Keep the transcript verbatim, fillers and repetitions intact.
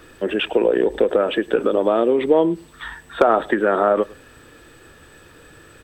az iskolai oktatás itt ebben a városban. száztizenhárom